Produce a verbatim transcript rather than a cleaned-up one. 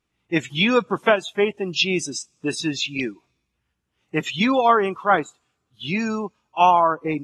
If you have professed faith in Jesus, this is you. If you are in Christ, you are a